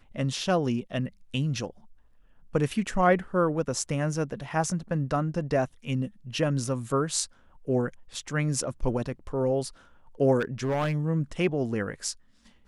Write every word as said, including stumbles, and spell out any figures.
and Shelley an angel. But if you tried her with a stanza that hasn't been done to death in Gems of Verse, or Strings of Poetic Pearls, or drawing room table lyrics,